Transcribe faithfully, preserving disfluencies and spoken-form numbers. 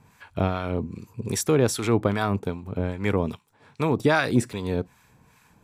История с уже упомянутым Мироном. Ну вот я искренне